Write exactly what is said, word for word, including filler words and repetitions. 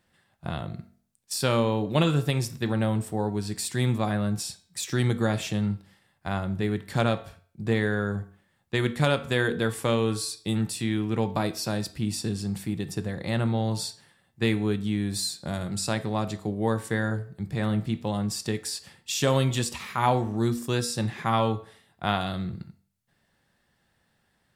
Um, so one of the things that they were known for was extreme violence, extreme aggression. Um, they would cut up their they would cut up their their foes into little bite-sized pieces and feed it to their animals. They would use um, psychological warfare, impaling people on sticks, showing just how ruthless and how um,